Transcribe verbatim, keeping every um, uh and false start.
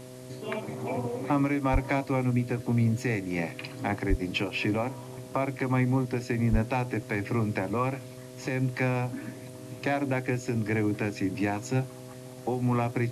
Am remarcat o anumită cumințenie a credincioșilor, parcă mai multă seninătate pe fruntea lor, semn că, chiar dacă sunt greutăți în viață, omul apreciază